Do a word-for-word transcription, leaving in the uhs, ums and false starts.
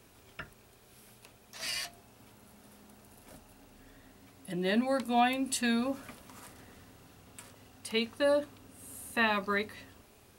And then we're going to take the fabric